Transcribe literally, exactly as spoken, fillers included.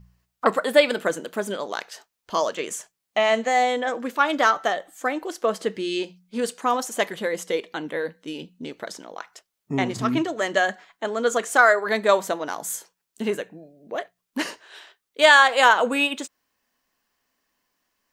Or it's not even the president, the president-elect. Apologies. And then we find out that Frank was supposed to be, he was promised the Secretary of State under the new president-elect. Mm-hmm. And he's talking to Linda, and Linda's like, sorry, we're going to go with someone else. And he's like, what? yeah, yeah, we just